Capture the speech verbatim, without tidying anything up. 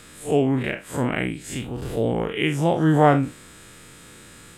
all we get from a sequel to Fallen Order is what we run